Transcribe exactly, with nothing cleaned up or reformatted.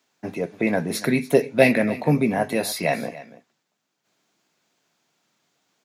varianti appena descritte vengano combinate assieme.